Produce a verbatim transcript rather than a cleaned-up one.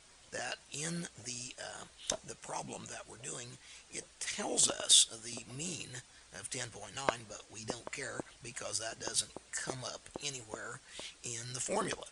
that in the uh, the problem that we're doing, it tells us the mean of ten point nine, but we don't care because that doesn't come up anywhere in the formula.